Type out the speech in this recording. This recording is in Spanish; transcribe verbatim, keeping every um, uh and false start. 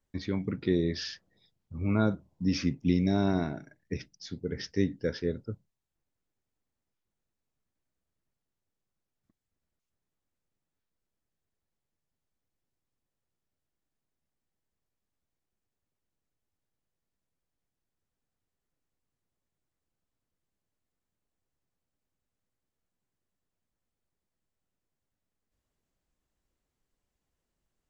atención porque es, es una disciplina es- súper estricta, ¿cierto?